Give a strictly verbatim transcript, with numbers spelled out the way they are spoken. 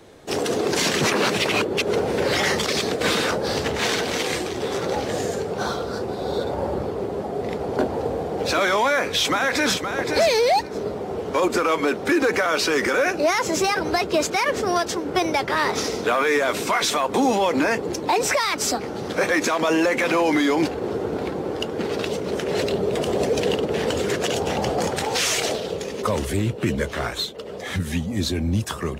Zo jongen, smaakt het? Smaakt het? Mm-hmm. Boterham met pindakaas zeker, hè? Ja, ze zeggen dat je sterk van wordt van pindakaas. Dan wil jij vast wel boer worden, hè? En schaatsen. Eet allemaal lekker door me, jong. Calvé pindakaas. Wie is er niet groot